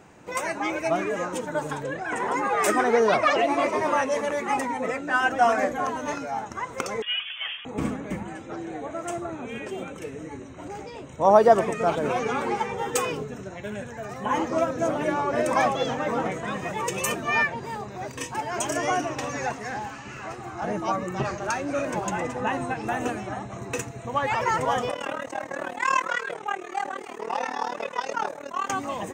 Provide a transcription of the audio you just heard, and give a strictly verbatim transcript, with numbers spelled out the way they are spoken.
এখানে গেলে যাও একটা আর দাও ও হয়ে যাবে খুব তাড়াতাড়ি লাইন করো আপনারা আরে পাগল লাইন ধরে লাইন লাইন সবাই সবাই